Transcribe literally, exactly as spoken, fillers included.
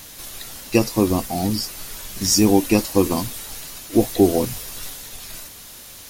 quatre-vingt-onze, zéro quatre-vingts Courcouronnes